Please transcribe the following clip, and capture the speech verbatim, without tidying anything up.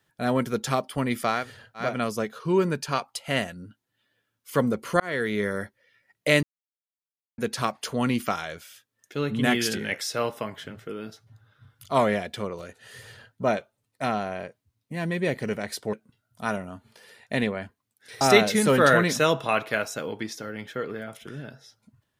and I went to the top twenty-five, but, and I was like, who in the top ten from the prior year and the top twenty-five? I feel like you next needed year. An Excel function for this. Oh yeah, totally. But uh, yeah, maybe I could have exported. I don't know. Anyway, stay tuned uh, so for our twenty Excel podcast that will be starting shortly after this.